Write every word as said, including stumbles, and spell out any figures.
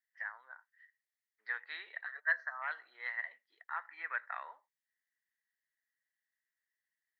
चाहूँगा। जो कि अगला सवाल ये है कि आप ये बताओ